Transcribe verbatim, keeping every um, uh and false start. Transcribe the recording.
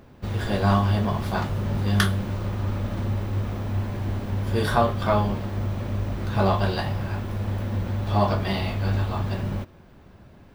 ที่เคยเล่าให้หมอฟังเรื่องคือเขาเขาทะเลาะกันแหละครับพ่อกับแม่ก็ทะเลาะกัน